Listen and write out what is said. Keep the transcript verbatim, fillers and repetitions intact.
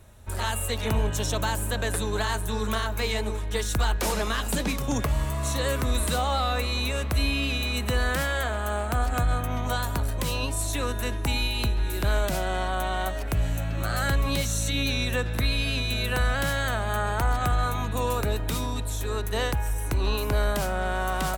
خستگیمون چشا بسته به زور از دور محوه نور کشور پر مغز بی پول. چه روزایی رو دیدم وقت نیست شده دیرم. من یه شیر پیرم پر دود شده سینم.